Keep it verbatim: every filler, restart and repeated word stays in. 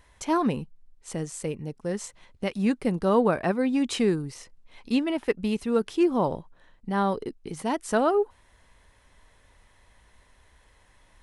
"Tell me," says Saint Nicholas, "that you can go wherever you choose, even if it be through a keyhole. Now, is that so?"